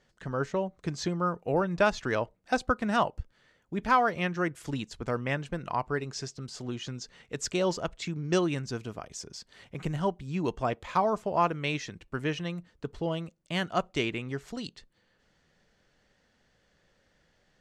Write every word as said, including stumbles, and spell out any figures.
commercial, consumer, or industrial, Esper can help. We power Android fleets with our management and operating system solutions. It scales up to millions of devices and can help you apply powerful automation to provisioning, deploying, and updating your fleet.